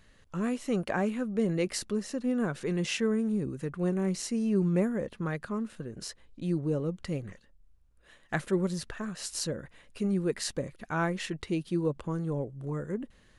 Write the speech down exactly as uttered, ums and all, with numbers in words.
I think I have been explicit enough in assuring you that when I see you merit my confidence, you will obtain it. After what is past, sir, can you expect I should take you upon your word?